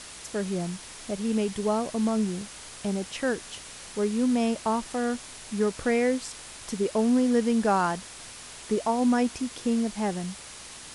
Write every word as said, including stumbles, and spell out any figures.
for him, that he may dwell among you in a church where you may offer your prayers to the only living God, the Almighty King of heaven.